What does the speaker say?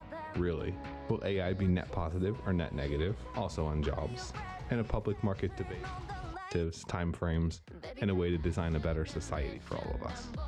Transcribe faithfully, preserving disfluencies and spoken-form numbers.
Really? Will A I be net positive or net negative? Also on jobs. And a public market debate, timeframes, and a way to design a better society for all of us.